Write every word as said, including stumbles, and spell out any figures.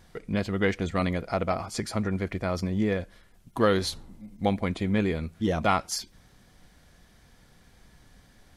net immigration is running at, at about six hundred fifty thousand a year, grows one point two million. Yeah. That's